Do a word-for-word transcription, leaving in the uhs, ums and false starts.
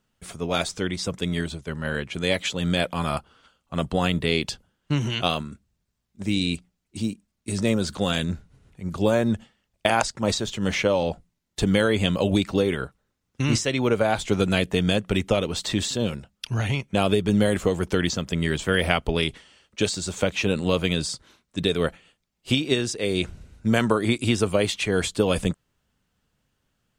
for the last thirty-something years of their marriage. And they actually met on a on a blind date. Mm-hmm. Um, the he his name is Glenn, and Glenn asked my sister Michelle to marry him a week later. Mm. He said he would have asked her the night they met, but he thought it was too soon. Right. Now, they've been married for over thirty-something years, very happily, just as affectionate and loving as the day they were. He is a member. He, he's a vice chair still, I think,